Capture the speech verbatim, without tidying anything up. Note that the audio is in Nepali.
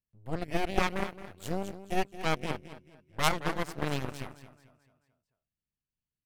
बुल्गेरियामा जुन एक का दिन बाल दिवस मनाइन्छ।